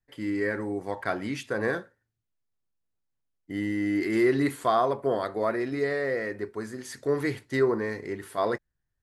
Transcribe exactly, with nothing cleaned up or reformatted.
que era o vocalista, né? E ele fala, bom, agora ele é, depois ele se converteu, né? Ele fala